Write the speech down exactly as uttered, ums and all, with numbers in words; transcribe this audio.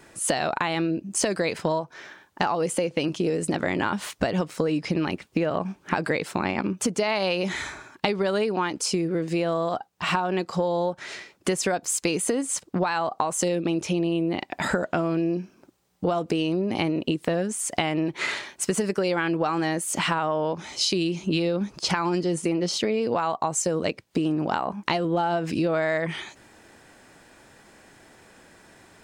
So I am so grateful. I always say thank you is never enough, but hopefully you can like feel how grateful I am. Today, I really want to reveal how Nicole disrupts spaces while also maintaining her own well-being and ethos, and specifically around wellness, how she, you, challenges the industry while also like being well. I love your